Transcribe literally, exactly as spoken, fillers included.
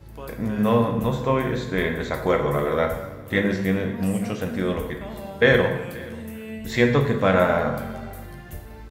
No, no estoy este, en desacuerdo, la verdad. Tienes, tiene mucho sentido lo que dices. Pero siento que para